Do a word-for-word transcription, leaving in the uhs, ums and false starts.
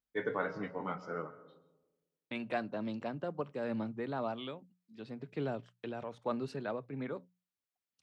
¿Qué te parece mi forma de hacer el arroz? Me encanta, me encanta porque además de lavarlo, yo siento que el ar el arroz cuando se lava primero,